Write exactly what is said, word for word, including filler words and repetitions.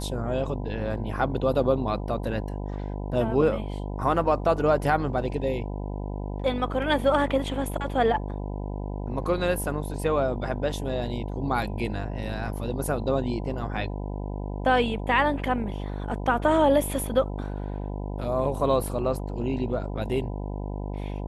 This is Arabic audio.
عشان هياخد يعني حبة وقت قبل ما اقطعه تلاتة. طيب طب و... ماشي. هو انا بقطعه دلوقتي، هعمل بعد كده ايه؟ المكرونه ذوقها كده، شوفها استوت ولا لا. المكرونة لسه نص سوا، ما بحبهاش يعني تكون معجنة يعني، فاضل مثلا قدامها دقيقتين او حاجة. طيب تعالى نكمل. قطعتها ولا لسه صدق؟ اهو خلاص خلصت، قولي لي بقى بعدين.